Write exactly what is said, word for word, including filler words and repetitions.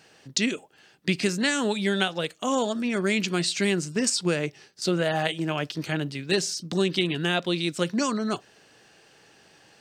do. Because now you're not like, oh, let me arrange my strands this way so that, you know, I can kind of do this blinking and that blinking. It's like, no, no, no.